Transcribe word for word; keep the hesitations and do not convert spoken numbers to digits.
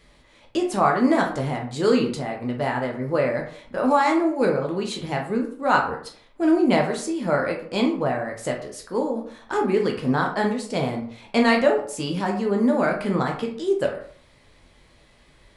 It's hard enough to have Julia tagging about everywhere, but why in the world we should have Ruth Roberts when we never see her anywhere except at school, I really cannot understand, and I don't see how you and Nora can like it either.